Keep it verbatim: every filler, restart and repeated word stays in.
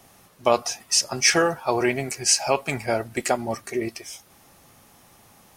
Bud is unsure how reading is helping her become more creative.